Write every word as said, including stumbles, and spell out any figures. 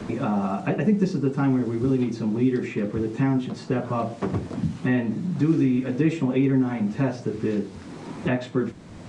Uh, I, I think this is the time where we really need some leadership, where the town should step up and do the additional eight or nine tests that the expert